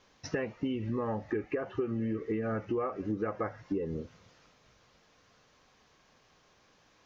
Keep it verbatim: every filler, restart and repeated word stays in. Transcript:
instinctivement que quatre murs et un toit vous appartiennent.